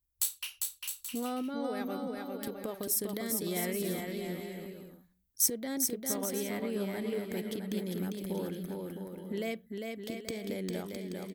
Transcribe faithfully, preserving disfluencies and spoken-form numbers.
Ngo ma oweko kipoko Sudan i aryo. Sudan kipoko i aryo ma lube ki dini mapol. Leb ki tele lok.